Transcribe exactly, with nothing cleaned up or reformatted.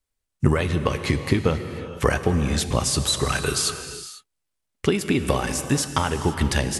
Narrated by Coop Cooper for Apple News Plus subscribers. Please be advised this article contains